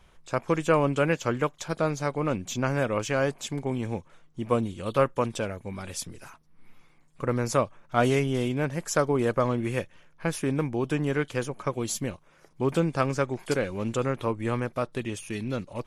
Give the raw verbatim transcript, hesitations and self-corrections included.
자포리자 원전의 전력 차단 사고는 지난해 러시아의 침공 이후 이번이 여덟 번째라고 말했습니다. 그러면서 아이에이이에이는 핵사고 예방을 위해 할 수 있는 모든 일을 계속하고 있으며 모든 당사국들의 원전을 더 위험에 빠뜨릴 수 있는